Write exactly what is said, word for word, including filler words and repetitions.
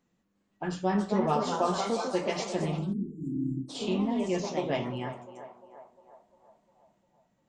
Es van trobar els fòssils d'aquest animal a Xina i Eslovènia.